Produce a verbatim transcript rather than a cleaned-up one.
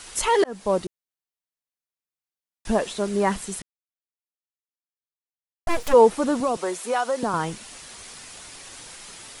Telebody perched on the ass's head. Door for the robbers the other night.